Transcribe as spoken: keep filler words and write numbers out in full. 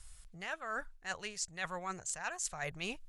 Never, at least never one that satisfied me.